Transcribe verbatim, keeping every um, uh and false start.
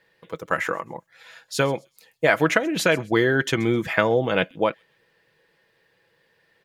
put the pressure on more. So yeah, if we're trying to decide where to move Helm and at what